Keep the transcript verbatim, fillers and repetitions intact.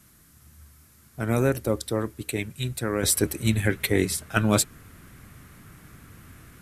Another doctor became interested in her case and was